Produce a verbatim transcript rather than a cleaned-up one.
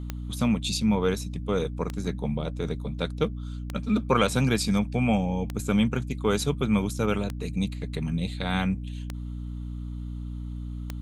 Me gusta muchísimo ver ese tipo de deportes de combate, de contacto, no tanto por la sangre, sino como, pues también practico eso, pues me gusta ver la técnica que manejan,